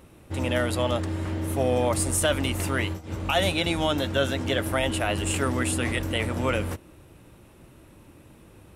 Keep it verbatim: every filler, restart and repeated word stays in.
In Arizona for since seventy-three. I think anyone that doesn't get a franchise is sure wish they, get, they would have.